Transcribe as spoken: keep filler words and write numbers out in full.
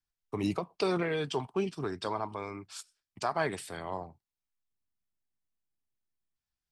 그럼 이것들을 좀 포인트로 일정을 한번 짜봐야겠어요.